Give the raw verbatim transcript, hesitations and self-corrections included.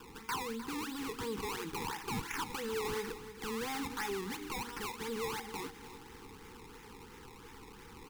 I was usually enjoyable for a couple years, and then I ripped off to Android